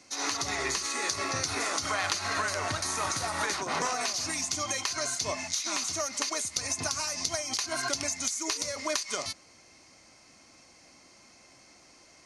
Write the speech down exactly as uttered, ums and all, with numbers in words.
Burning trees till they crisper. Cheese turn to whisper. It's the high plains drifter, Mister Zoo here with the